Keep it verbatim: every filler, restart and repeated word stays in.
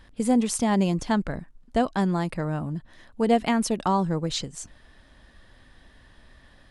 His understanding and temper, though unlike her own, would have answered all her wishes.